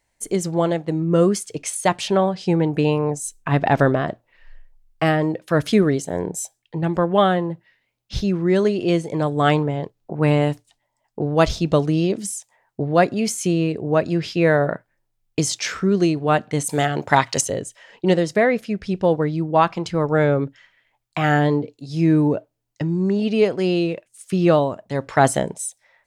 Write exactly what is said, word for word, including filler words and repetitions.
is one of the most exceptional human beings I've ever met. And for a few reasons. Number one, he really is in alignment with what he believes. What you see, what you hear is truly what this man practices. You know, there's very few people where you walk into a room and you immediately feel their presence.